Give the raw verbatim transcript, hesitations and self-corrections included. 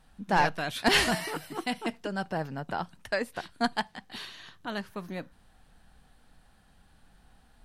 Tak. Ja też. To na pewno to. To jest to. Ale pewnie